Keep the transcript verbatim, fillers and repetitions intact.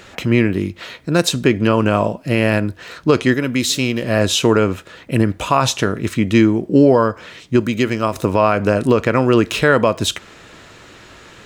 community. And that's a big no-no. And look, you're going to be seen as sort of an imposter if you do, or you'll be giving off the vibe that, look, I don't really care about this